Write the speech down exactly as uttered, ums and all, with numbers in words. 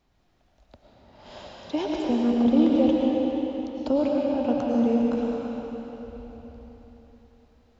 реакция на трейлер тор рагнарек